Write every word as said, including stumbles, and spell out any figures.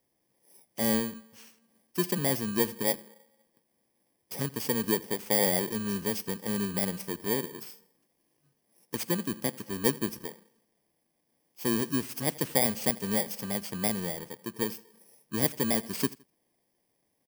And just imagine this, that ten percent of your portfolio in the investment earning one and three quarters. It's going to be practically negligible. So you, you have to find something else to make some money out of it, because you have to make the